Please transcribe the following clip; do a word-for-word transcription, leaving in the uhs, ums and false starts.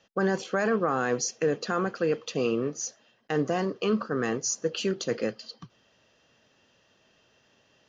When a thread arrives, it atomically obtains and then increments the queue ticket.